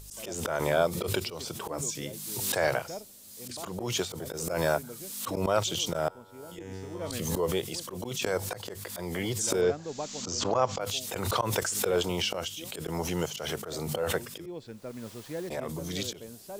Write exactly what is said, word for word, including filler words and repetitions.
Wszystkie zdania dotyczą sytuacji teraz. Spróbujcie sobie te zdania tłumaczyć na w głowie i spróbujcie, tak jak Anglicy, złapać ten kontekst teraźniejszości, kiedy mówimy w czasie present perfect. Kiedy, albo widzicie,